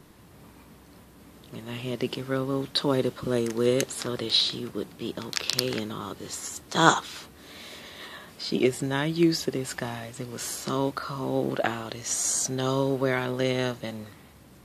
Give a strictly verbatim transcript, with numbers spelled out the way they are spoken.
And I had to give her a little toy to play with so that she would be okay and all this stuff. She is not used to this, guys. It was so cold out. It's snow where I live, and